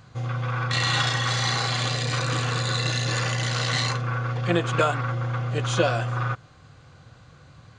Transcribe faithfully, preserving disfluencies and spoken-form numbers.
And it's done. It's uh,